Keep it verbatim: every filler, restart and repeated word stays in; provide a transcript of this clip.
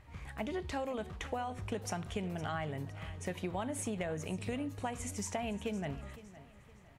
I did a total of twelve clips on Kinmen Island, so if you want to see those, including places to stay in Kinmen,